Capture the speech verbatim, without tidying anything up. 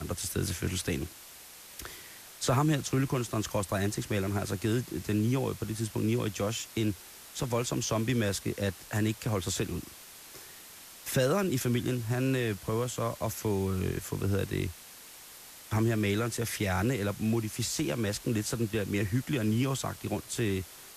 andre til stede til fødselsdagen. Så ham her, tryllekunstneren, skråstreg ansigtsmaleren, har altså givet den niårige, på det tidspunkt niårige Josh, en så voldsom zombie-maske, at han ikke kan holde sig selv ud. Faderen i familien, han øh, prøver så at få, øh, få, hvad hedder det, ham her maleren til at fjerne eller modificere masken lidt, så den bliver mere hyggelig og niårsagtig rundt til,